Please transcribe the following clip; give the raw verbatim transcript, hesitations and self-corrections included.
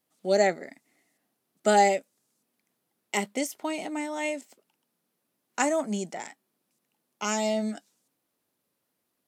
whatever. But at this point in my life, I don't need that. I'm